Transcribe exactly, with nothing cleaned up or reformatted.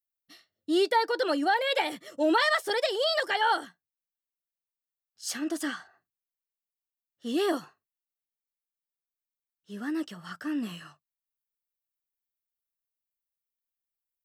言いたいことも言わねえで、お前はそれでいいのかよ。ちゃんとさ、言えよ。言わなきゃわかんねえよ。